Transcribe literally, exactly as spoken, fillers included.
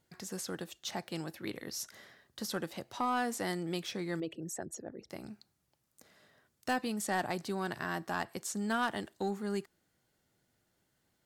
as a sort of check-in with readers, to sort of hit pause and make sure you're making sense of everything. That being said, I do want to add that it's not an overly